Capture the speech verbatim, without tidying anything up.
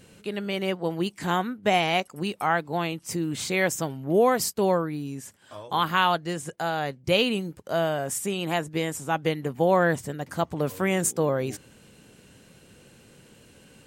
In a minute, when we come back, we are going to share some war stories oh. on how this uh, dating uh, scene has been since I've been divorced, and a couple of friend stories.